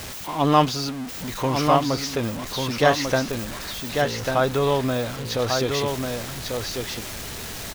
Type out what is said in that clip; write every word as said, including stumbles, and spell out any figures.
anlamsız bir konuşma yapmak istemiyorum. Şu gerçekten, şu gerçekten faydalı olmaya çalışacak şey. Olmaya çalışacak şey.